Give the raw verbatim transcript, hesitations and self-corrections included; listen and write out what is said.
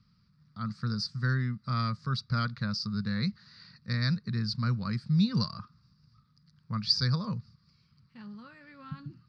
on for this very uh, first podcast of the day, and it is my wife, Mila. Why don't you say hello? Hello, everyone.